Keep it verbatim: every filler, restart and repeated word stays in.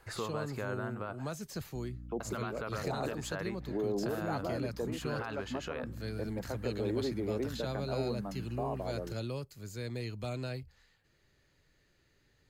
صحبت کردن و מה זה צפוי? اصلا مطلب אנחנו משדרים אותו כי הוא צפוי, כי אלה התחושות, וזה מתחבר גם למה שדיברת עכשיו על הטרלול והטרלות, וזה מאיר בנאי.